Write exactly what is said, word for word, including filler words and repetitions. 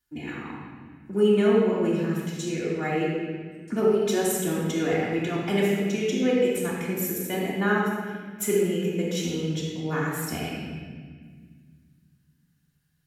now. We know what we have to do, right? But we just don't do it. And we don't, and if we do do it, it's not consistent enough to make the change lasting.